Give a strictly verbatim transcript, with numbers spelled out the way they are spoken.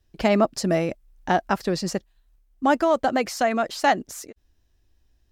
came up to me uh, afterwards and said, "My God, that makes so much sense."